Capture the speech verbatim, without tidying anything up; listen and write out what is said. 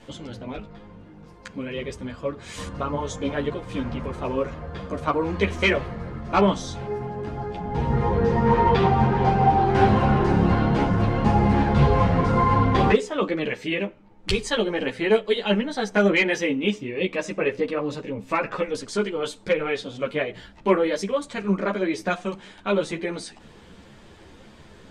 Eso no está mal. Molaría que esté mejor. Vamos, venga, yo confío en ti, por favor. Por favor, un tercero. ¡Vamos! ¿Veis a lo que me refiero? ¿Veis a lo que me refiero? Oye, al menos ha estado bien ese inicio, ¿eh? Casi parecía que íbamos a triunfar con los exóticos, pero eso es lo que hay por hoy. Así que vamos a echarle un rápido vistazo a los ítems